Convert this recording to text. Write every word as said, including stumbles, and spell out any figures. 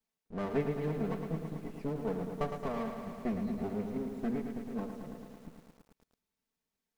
La révision de la Constitution pour le passage du pays au régime semi-présidentiel.